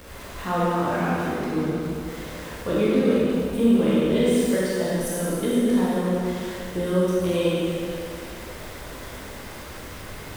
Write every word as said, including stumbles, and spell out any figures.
how y'all are out here doing what you're doing. Anyway, this first episode is entitled Build a